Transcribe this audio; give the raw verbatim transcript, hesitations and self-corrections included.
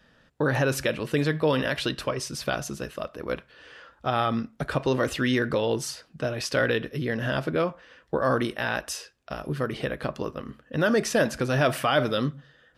we're ahead of schedule. Things are going actually twice as fast as I thought they would. Um, a couple of our three-year goals that I started a year and a half ago, we're already at, uh, we've already hit a couple of them. And that makes sense because I have five of them.